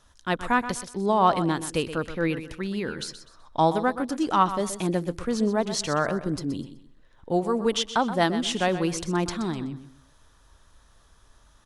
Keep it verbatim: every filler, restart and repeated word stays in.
I practiced law in that state for a period of three years. All the records of the office and of the prison register are open to me. Over which of them should I waste my time?